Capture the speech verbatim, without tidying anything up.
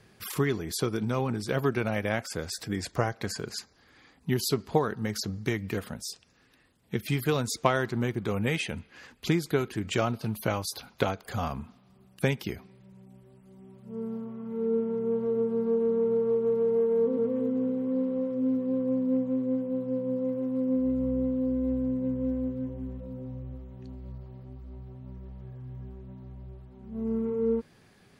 freely so that no one is ever denied access to these practices. Your support makes a big difference. If you feel inspired to make a donation, please go to jonathan faust dot com. Thank you.